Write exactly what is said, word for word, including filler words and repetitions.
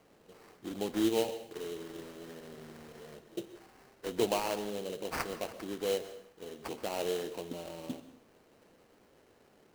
Il motivo eh, è domani, nelle prossime partite, eh, giocare con...